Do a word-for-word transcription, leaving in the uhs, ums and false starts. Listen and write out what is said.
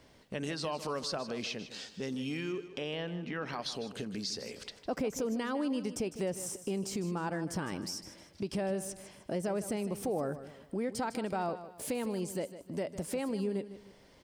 and his offer of salvation, then you and your household can be saved. Okay, so now we need to take this into modern times. Because, as I was saying before, we're talking about families that, that the family unit